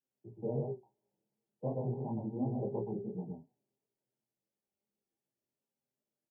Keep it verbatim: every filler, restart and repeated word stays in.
C'était quatre cent millions, quatre cent millions.